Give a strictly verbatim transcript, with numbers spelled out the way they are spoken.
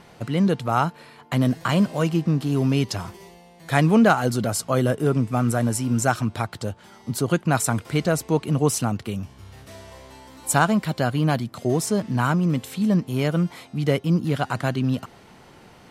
erblindet war, einen einäugigen Geometer. Kein Wunder also, dass Euler irgendwann seine sieben Sachen packte und zurück nach Sankt Petersburg in Russland ging. Zarin Katharina die Große nahm ihn mit vielen Ehren wieder in ihre Akademie auf.